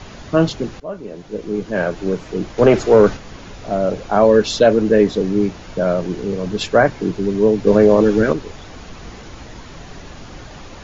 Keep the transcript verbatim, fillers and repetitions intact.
constant plug-ins that we have with the twenty-four uh, hours, seven days a week, um, you know, distractions of the world going on around us.